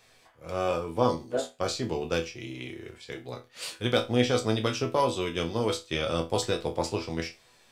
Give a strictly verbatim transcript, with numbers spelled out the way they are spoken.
Вам да. спасибо, удачи и всех благ. Ребят, мы сейчас на небольшую паузу уйдем, новости. После этого послушаем еще